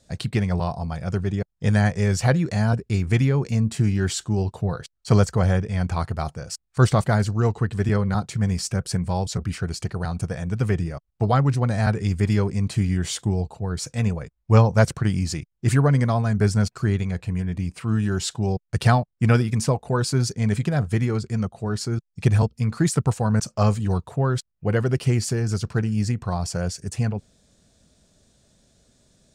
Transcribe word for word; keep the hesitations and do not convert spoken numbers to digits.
I keep getting a lot on my other video, and that is how do you add a video into your school course? So let's go ahead and talk about this. First off, guys, real quick video, not too many steps involved, so be sure to stick around to the end of the video. But why would you want to add a video into your school course anyway? Well, that's pretty easy. If you're running an online business, creating a community through your school account, you know that you can sell courses. And if you can have videos in the courses, it can help increase the performance of your course. Whatever the case is, it's a pretty easy process. It's handled